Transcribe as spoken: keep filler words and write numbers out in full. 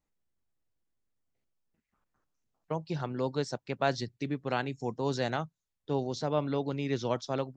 क्योंकि हम लोग सबके पास जितनी भी पुरानी फोटोज है ना, तो वो सब हम लोग उन्हीं रिजॉर्ट्स वालों को